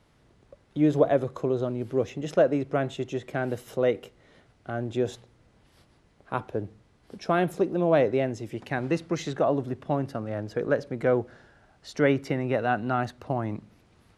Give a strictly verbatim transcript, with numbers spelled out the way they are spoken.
use whatever colours on your brush and just let these branches just kind of flick and just happen. But try and flick them away at the ends if you can. This brush has got a lovely point on the end, so it lets me go straight in and get that nice point.